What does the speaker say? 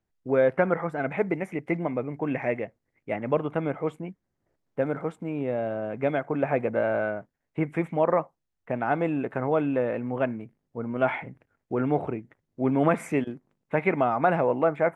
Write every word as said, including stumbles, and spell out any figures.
وتامر حسني، انا بحب الناس اللي بتجمع ما بين كل حاجه. يعني برضو تامر حسني، تامر حسني آه، جامع كل حاجه ده. في في في مره كان عامل، كان هو ال- المغني والملحن والمخرج والممثل. فاكر ما عملها والله، مش عارف